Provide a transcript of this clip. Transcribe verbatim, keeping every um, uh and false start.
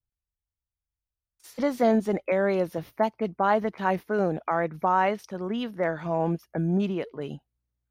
Citizens in areas affected by the typhoon are advised to leave their homes immediately.